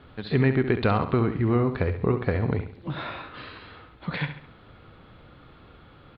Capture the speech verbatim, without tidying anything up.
It may be a bit dark, but you were okay. We're okay, aren't we? Okay.